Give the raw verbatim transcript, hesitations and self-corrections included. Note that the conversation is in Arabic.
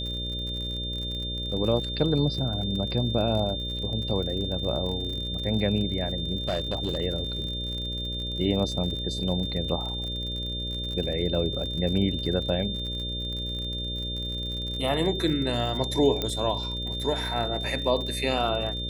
طب ولو هتتكلم مثلًا عن مكان بقى تروح أنت والعيلة بقى ومكان جميل يعني ينفع يتراح بالعيلة وكده، إيه مثلًا بتحس إن هو ممكن يتراح بالعيلة ويبقى جميل كده فاهم؟ يعني ممكن آه، مطروح بصراحة. مطروح أنا بحب أقضي فيها يعني